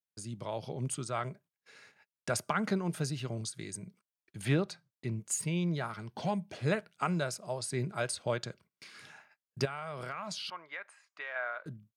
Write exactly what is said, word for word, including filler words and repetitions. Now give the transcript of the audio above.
Sie brauche, um zu sagen, das Banken- und Versicherungswesen wird in zehn Jahren komplett anders aussehen als heute. Da rast schon jetzt der